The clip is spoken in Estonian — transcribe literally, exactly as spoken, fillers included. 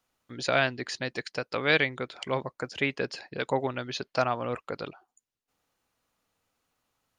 mis ajendiks näiteks tätoveeringud, lohvakad riided ja kogunemised tänavanurkadel.